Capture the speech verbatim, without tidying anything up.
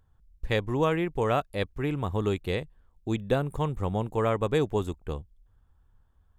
ফেব্ৰুৱাৰীৰ পৰা এপ্ৰিল মাহলৈকে উদ্যানখন ভ্ৰমণ কৰাৰ বাবে উপযুক্ত।